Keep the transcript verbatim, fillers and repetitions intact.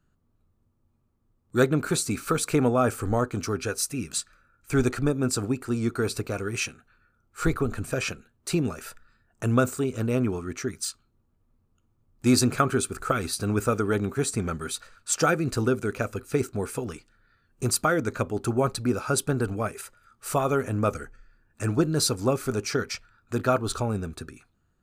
Regnum Christi first came alive for Mark and Georgette Steeves through the commitments of weekly Eucharistic adoration, frequent confession, team life, and monthly and annual retreats. These encounters with Christ and with other Regnum Christi members, striving to live their Catholic faith more fully, inspired the couple to want to be the husband and wife, father and mother, and witness of love for the Church that God was calling them to be.